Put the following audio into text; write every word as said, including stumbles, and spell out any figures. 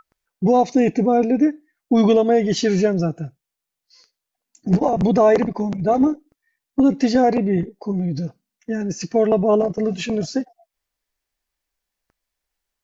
Bu hafta itibariyle de uygulamaya geçireceğim zaten. Bu, bu da ayrı bir konuydu ama bu da ticari bir konuydu. Yani sporla bağlantılı düşünürsek